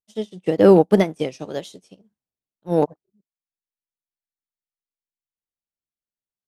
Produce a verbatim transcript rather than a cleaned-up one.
这是绝对我不能接受的事情。我